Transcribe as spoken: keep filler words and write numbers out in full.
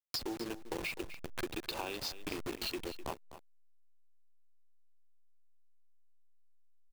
Bezogene Vorschriften für Details lehne ich jedoch ab.